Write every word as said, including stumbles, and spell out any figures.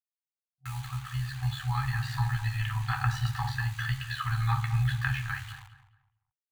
L'entreprise conçoit et assemble des vélos à assistance électrique sous la marque Moustache Bike.